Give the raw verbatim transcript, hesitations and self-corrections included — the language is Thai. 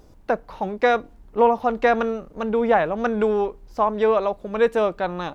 แต่ของแกโรงละครแกมันมันดูใหญ่แล้วมันดูซ้อมเยอะเราคงไม่ได้เจอกันน่ะ